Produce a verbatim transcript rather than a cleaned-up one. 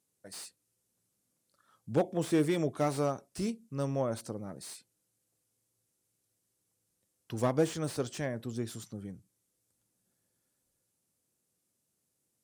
Бог му се яви и му каза: ти на моя страна ли си? Това беше насърчението за Исус Навин.